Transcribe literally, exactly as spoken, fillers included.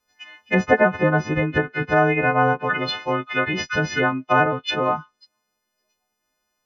Esta canción ha sido interpretada y grabada por los folcloristas y Amparo Ochoa.